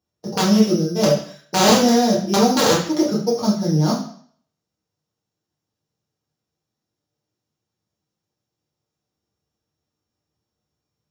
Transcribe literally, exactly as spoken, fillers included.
권해 주는데 너희는 이런 걸 어떻게 극복한 편이야?